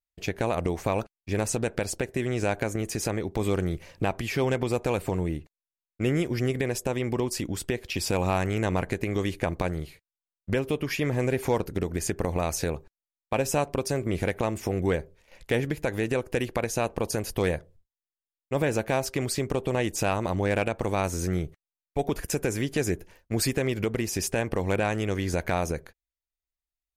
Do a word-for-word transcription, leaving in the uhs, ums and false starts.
Čekal a doufal, že na sebe perspektivní zákazníci sami upozorní, napíšou nebo zatelefonují. Nyní už nikdy nestavím budoucí úspěch či selhání na marketingových kampaních. Byl to tuším Henry Ford, kdo kdysi prohlásil. padesát procent mých reklam funguje. Kéž bych tak věděl, kterých padesát procent to je. Nové zakázky musím proto najít sám a moje rada pro vás zní. Pokud chcete zvítězit, musíte mít dobrý systém pro hledání nových zakázek.